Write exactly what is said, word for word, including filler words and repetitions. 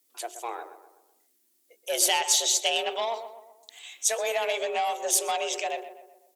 to farm. Is that sustainable? So we don't even know if this money's going to